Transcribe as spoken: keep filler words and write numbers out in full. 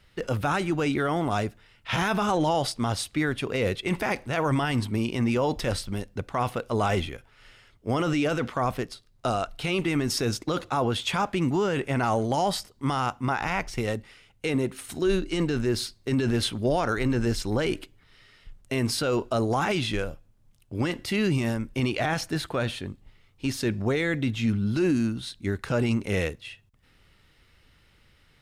Evaluate your own life. Have I lost my spiritual edge? In fact, that reminds me, in the Old Testament, the prophet Elijah, one of the other prophets uh, came to him and says, look, I was chopping wood and I lost my, my axe head and it flew into this, into this water, into this lake. And so Elijah went to him and he asked this question. He said, where did you lose your cutting edge?